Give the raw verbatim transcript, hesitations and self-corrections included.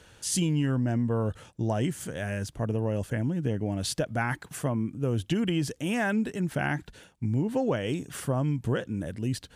senior member life as part of the royal family. They're going to step back from those duties and, in fact, move away from Britain, at least